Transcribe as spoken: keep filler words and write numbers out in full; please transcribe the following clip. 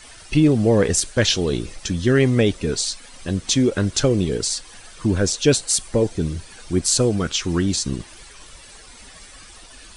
Appeal more especially to Eurymachus and to Antonius, who has just spoken with so much reason.